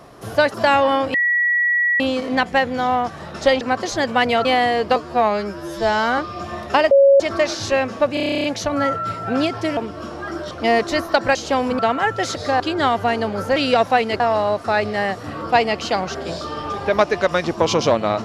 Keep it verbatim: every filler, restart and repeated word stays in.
Coś stało i na pewno pragmatyczne dbanie nie do końca, ale też powiększone nie tylko czysto prością mnie dom, ale też kino, fajną muzykę i o fajne, o fajne, fajne książki. Tematyka będzie poszerzona.